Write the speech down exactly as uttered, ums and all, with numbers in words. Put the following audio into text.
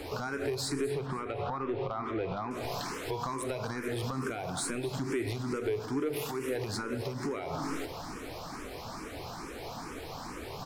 cara ter sido efetuada fora do prazo legal por causa da greve dos bancários, sendo que o pedido de abertura foi realizado em tempo hábil.